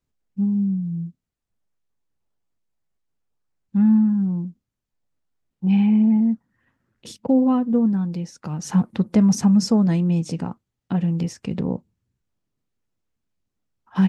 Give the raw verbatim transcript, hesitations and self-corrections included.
うん。うん。ねえ。気候はどうなんですか？さ、とっても寒そうなイメージがあるんですけど。